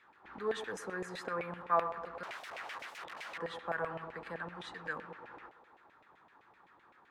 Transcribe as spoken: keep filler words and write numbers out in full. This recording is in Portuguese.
Duas pessoas estão em um palco tocando para uma pequena multidão.